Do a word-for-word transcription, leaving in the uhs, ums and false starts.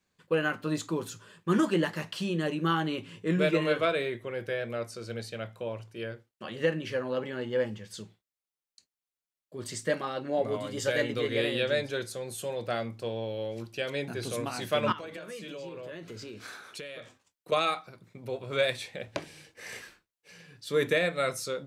quello è un altro discorso, ma non che la cacchina rimane e lui Beh, viene... non mi pare che con Eternals se ne siano accorti, eh. No, gli Eterni c'erano da prima degli Avengers, col sistema nuovo no, di satelliti degli che Avengers. Gli Avengers non sono tanto ultimamente tanto sono, si fanno ah, un po' i cazzi loro sì, sì. Cioè qua boh, vabbè, cioè su Eternals